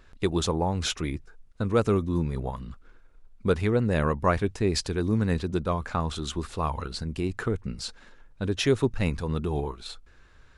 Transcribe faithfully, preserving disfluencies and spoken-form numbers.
It was a long street, and rather a gloomy one, but here and there a brighter taste had illuminated the dark houses with flowers and gay curtains, and a cheerful paint on the doors.